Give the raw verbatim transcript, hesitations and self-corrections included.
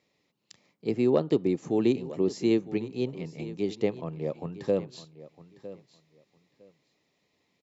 If you want to be fully inclusive, bring in and engage them on their own terms.